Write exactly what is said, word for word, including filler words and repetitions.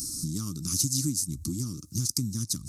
你要的，哪些机会是你不要的，要跟人家讲